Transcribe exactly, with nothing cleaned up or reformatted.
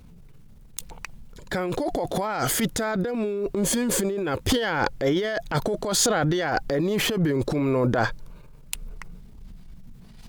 Kanko kokwa fita demu mfimfini na pia eye akokɔ srade a ani hwe benkum no da.